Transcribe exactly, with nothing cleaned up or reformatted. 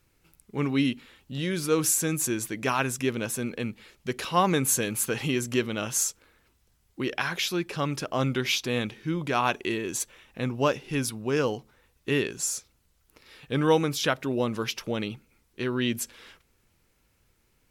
When we use those senses that God has given us and, and the common sense that he has given us, we actually come to understand who God is and what his will is. In Romans chapter one, verse twenty, it reads,